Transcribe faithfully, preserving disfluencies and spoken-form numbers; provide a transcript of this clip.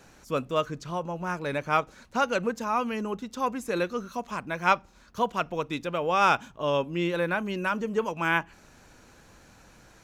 ส่วนตัวคือชอบมากๆเลยนะครับถ้าเกิดมื้อเช้าเมนูที่ชอบพิเศษเลยก็คือข้าวผัดนะครับข้าวผัดปกติจะแบบว่าเอ่อมีอะไรนะมีน้ำเยิ้มๆออกมา